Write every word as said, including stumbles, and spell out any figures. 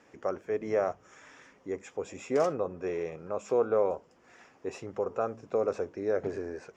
principal feria y exposición, donde no solo es importante todas las actividades que se